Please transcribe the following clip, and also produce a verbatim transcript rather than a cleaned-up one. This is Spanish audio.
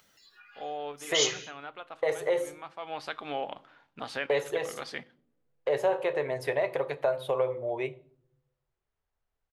O digamos que sea Sí, una plataforma es, de streaming es, más famosa como, no sé, es, Netflix o algo es así. esas que te mencioné, creo que están solo en Movie.